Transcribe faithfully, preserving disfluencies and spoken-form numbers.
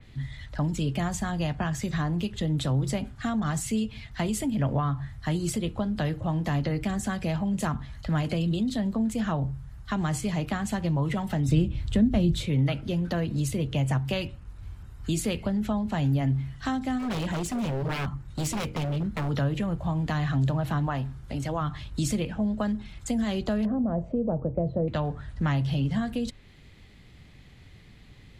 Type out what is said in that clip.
統治加沙嘅巴勒斯坦激進組織哈馬斯喺星期六話，喺以色列軍隊擴大對加沙嘅空襲同埋地面進攻之後，哈馬斯喺加沙嘅武裝分子準備全力應對以色列嘅襲擊。以色列軍方發言人哈加里喺星期五話，以色列地面部隊將會擴大行動嘅範圍，並且話以色列空軍正係對哈馬斯挖掘嘅隧道同埋其他基礎